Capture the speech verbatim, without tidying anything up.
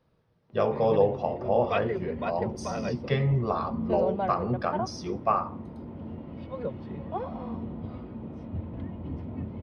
有個老婆婆喺元朗紫荊南路等緊小巴